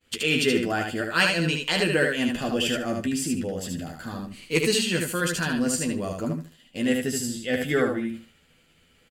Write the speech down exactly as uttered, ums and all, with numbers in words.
A J Black here. I am the editor and publisher of B C Bulletin dot com. If this is your first time listening, welcome. And if this is if you're a re